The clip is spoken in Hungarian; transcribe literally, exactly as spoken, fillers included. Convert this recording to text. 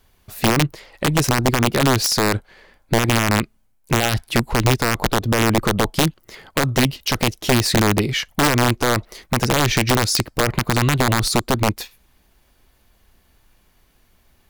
a film, egészen addig, amíg először meg nem látjuk, hogy mit alkotott belőlük a doki, addig csak egy készülődés. Olyan, mint, a, mint az első Jurassic Parknak az a nagyon hosszú, több mint